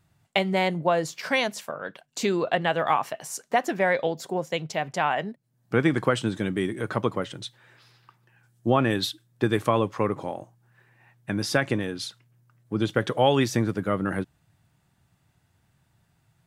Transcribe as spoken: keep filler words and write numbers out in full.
and then was transferred to another office. That's a very old school thing to have done. But I think the question is going to be a couple of questions. One is, did they follow protocol? And the second is, with respect to all these things that the governor has